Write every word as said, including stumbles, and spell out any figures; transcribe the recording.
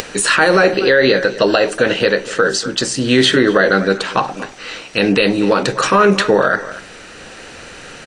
is highlight the area that the light's going to hit at first, which is usually right on the top. And then you want to contour